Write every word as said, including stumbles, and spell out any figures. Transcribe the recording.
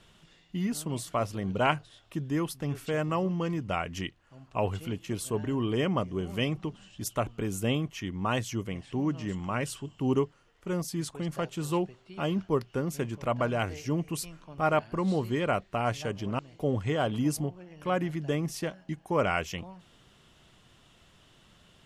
E isso nos faz lembrar que Deus tem fé na humanidade. Ao refletir sobre o lema do evento, estar presente, mais juventude, mais futuro, Francisco enfatizou a importância de trabalhar juntos para promover a taxa de natalidade com realismo, clarividência e coragem.